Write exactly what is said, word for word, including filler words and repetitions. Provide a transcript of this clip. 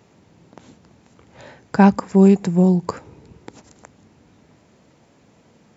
как воет волк